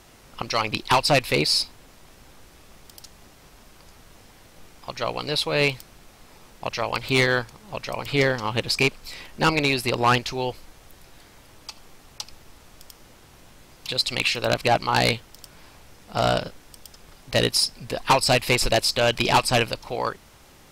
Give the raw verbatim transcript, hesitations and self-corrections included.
I'm drawing the outside face. I'll draw one this way. I'll draw one here. I'll draw one here. I'll hit escape. Now I'm going to use the align tool just to make sure that I've got my uh, that it's the outside face of that stud, the outside of the core